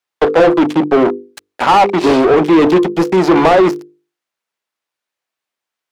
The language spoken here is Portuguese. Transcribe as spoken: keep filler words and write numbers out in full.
ponto, tipo, rápido, onde a gente precisa mais